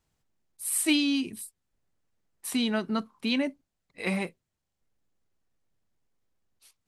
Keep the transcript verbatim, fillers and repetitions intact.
Sí, sí, no, no tiene. eh,